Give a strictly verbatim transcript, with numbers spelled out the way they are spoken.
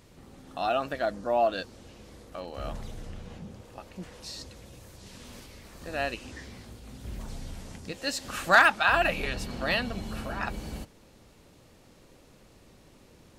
Oh, I don't think I brought it. Oh well. Fucking stupid. Get out of here. Get this crap out of here. Some random crap.